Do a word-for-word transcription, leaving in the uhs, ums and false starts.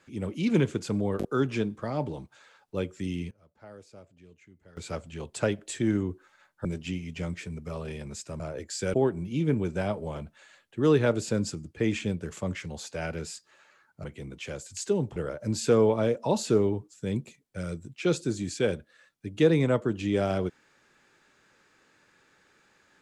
you know, even if it's a more urgent problem, like the paraesophageal, true paraesophageal, type two, and the G E junction, the belly and the stomach, et cetera. Important, even with that one, to really have a sense of the patient, their functional status, uh, like in the chest. It's still important. And so I also think, uh, that just as you said, that getting an upper G I with